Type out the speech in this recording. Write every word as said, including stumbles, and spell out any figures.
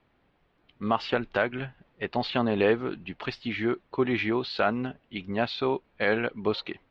Marcial Tagle est ancien élève du prestigieux Colegio San Ignacio El Bosque.